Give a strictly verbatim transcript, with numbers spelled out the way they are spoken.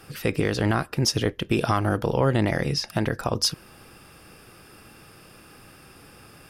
figures are not considered to be honorable ordinaries and are called